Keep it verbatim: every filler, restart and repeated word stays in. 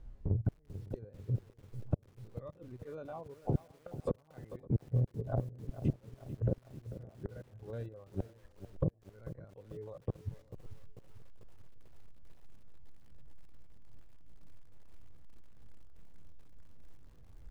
كده يعني. جربت قبل كده لعبة بصراحة عجبتني، بعتبرها كهواية ولا بعتبرها كتضييع وقت؟